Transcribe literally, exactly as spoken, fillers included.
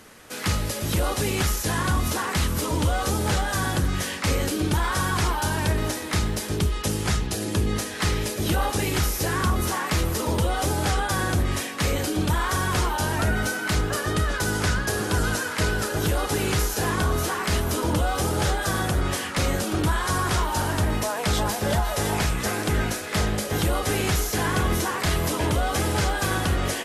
Your beat sounds like the one in my heart. Your beat sounds like the one in my heart. Your beat sounds like the one in my heart. Your beat sounds like the one.